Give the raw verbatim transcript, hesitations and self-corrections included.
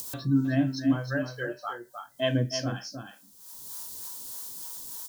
To do next, my Raspberry Pi, M S I.